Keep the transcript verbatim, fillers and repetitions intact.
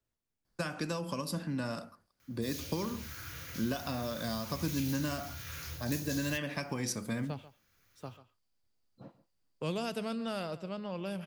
ساعة كده وخلاص إحنا بقيت حُر، لأ، أعتقد إننا هنبدأ إننا نعمل حاجة كويسة، فاهم؟ صح، صح. والله أتمنى أتمنى والله